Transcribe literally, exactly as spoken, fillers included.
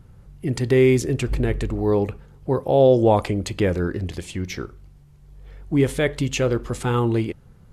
In today's interconnected world, we're all walking together into the future. We affect each other profoundly